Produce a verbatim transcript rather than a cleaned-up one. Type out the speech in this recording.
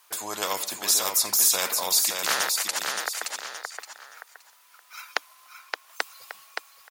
wurde auf die Besatzungszeit ausgedehnt.